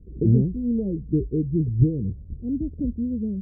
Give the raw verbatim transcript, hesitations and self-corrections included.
It mm-hmm. just seemed like it, it just vanished. I'm just confused.